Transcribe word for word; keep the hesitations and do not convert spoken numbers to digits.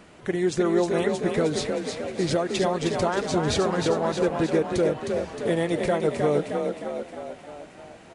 Going to use their real names because these are challenging times, and we certainly don't want them to get uh, in any kind of uh,